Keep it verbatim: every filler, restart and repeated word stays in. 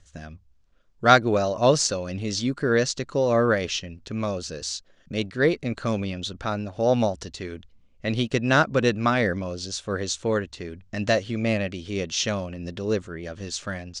them. Raguel also, in his Eucharistical oration to Moses, made great encomiums upon the whole multitude, and he could not but admire Moses for his fortitude, and that humanity he had shown in the delivery of his friends.